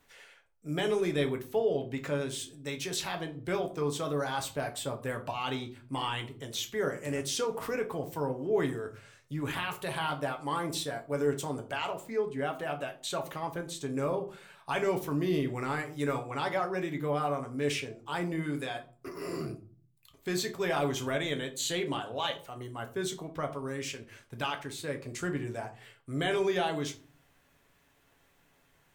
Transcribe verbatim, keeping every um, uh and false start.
mentally they would fold because they just haven't built those other aspects of their body, mind, and spirit. And it's so critical for a warrior. You have to have that mindset, whether it's on the battlefield, you have to have that self-confidence to know. I know for me, when I, you know, when I got ready to go out on a mission, I knew that physically I was ready, and it saved my life. I mean, my physical preparation, the doctors say, contributed to that. Mentally, I was